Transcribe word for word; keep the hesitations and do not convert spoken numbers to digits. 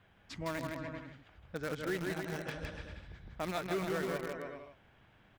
this morning as I was reading that. I'm not doing very well.